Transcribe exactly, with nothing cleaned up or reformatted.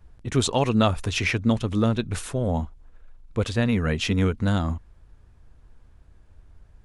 It was odd enough that she should not have learned it before, but at any rate she knew it now.